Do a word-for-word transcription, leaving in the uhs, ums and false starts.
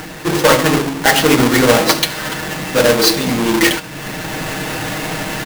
before I could actually even realize that I was speaking Luke.